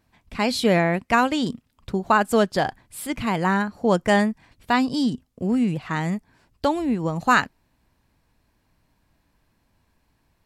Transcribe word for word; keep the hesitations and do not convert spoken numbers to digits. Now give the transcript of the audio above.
凯雪儿、高丽，图画作者斯凯拉·霍根，翻译吴雨涵，东宇文化。